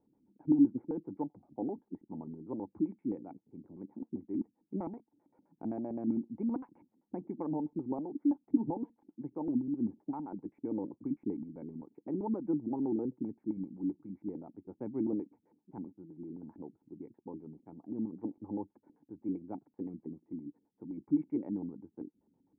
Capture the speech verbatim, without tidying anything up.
I mean, the first to drop off a lot, hvis man vil appreciate that thing, so thank you, dude. Dimmanek. Um, Dimmanek, thank you for the hosts as well. It's not two hosts, they don't even stand at the show, don't appreciate you very much. Anyone that does one on Ultimate stream will appreciate that, because everyone that counts as a viewer and helps with the exposure on the channel. Anyone that wants to host does the exact same thing to you. So we appreciate anyone that does it.